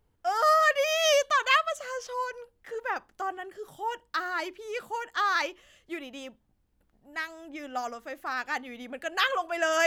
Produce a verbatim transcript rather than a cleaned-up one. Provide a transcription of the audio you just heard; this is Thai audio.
เออดิต่อหน้าประชาชนคือแบบตอนนั้นคือโคตรอายพี่โคตรอายอยู่ดีๆนั่งยืนรอรถไฟฟ้ากันอยู่ดีๆมันก็นั่งลงไปเลย